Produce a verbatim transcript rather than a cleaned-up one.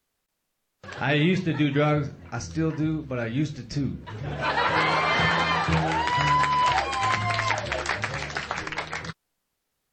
I used to do drugs. I still do, but I used to too.